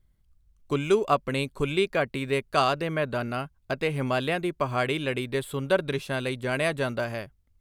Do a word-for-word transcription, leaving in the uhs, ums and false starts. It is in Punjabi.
ਕੁੱਲੂ ਆਪਣੀ ਖੁੱਲ੍ਹੀ ਘਾਟੀ ਦੇ ਘਾਹ ਦੇ ਮੈਦਾਨਾਂ ਅਤੇ ਹਿਮਾਲਿਆ ਦੀ ਪਹਾੜੀ ਲੜੀ ਦੇ ਸੁੰਦਰ ਦ੍ਰਿਸ਼ਾਂ ਲਈ ਜਾਣਿਆ ਜਾਂਦਾ ਹੈ।